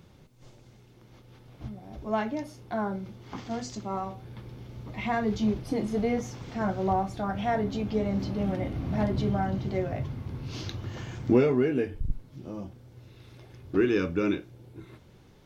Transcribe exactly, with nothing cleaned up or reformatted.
Alright, well I guess, um, first of all, how did you, since it is kind of a lost art, how did you get into doing it? How did you learn to do it? Well, really, uh, really I've done it